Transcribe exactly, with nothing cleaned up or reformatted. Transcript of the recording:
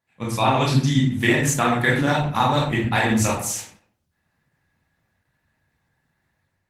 Und zwar lautet die: Wer ist Dan Göttler, aber in einem Satz?